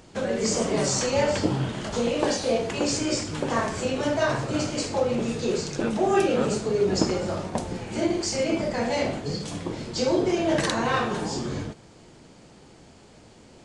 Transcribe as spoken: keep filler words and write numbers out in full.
Της εργασίας και είμαστε επίσης τα θύματα αυτής της πολιτικής. Όλοι εμείς που είμαστε εδώ. Δεν εξαιρείται κανένας. Και ούτε είναι χαρά μας